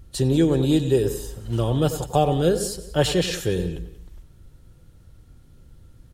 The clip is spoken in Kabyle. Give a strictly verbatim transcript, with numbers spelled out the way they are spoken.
Ten yiwen yillet neɣ ma teqqaṛem-as acacfal.